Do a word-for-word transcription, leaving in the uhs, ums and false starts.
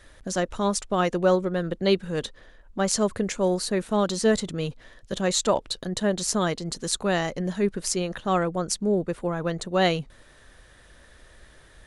As I passed by the well-remembered neighbourhood, my self-control so far deserted me that I stopped and turned aside into the square in the hope of seeing Clara once more before I went away.